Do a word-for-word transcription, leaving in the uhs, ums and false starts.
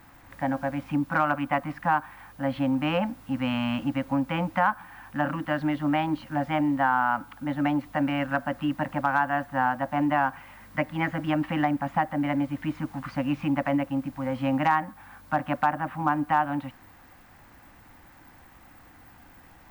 que no acabéssim, però la veritat és que la gent ve i ve, i ve contenta. Les rutes més o menys les hem de més o menys també repetir perquè a vegades de, depèn de, de quines havíem fet l'any passat, també era més difícil que ho seguissin, depèn de quin tipus de gent gran, perquè a part de fomentar doncs,